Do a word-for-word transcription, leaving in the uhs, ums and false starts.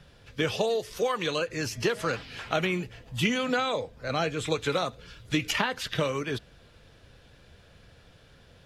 The whole formula is different. I mean, do you know, and I just looked it up, the tax code is